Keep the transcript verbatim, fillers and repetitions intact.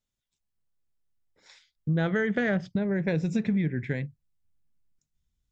Not very fast, not very fast. It's a commuter train.